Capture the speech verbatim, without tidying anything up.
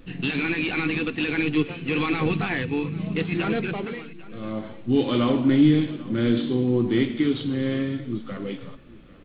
लगाने की अनाधिकृत बत्ती लगाने का जो जुर्माना होता है वो वो अलाउड नहीं है। मैं इसको देख के उसमें कार्रवाई करूँ।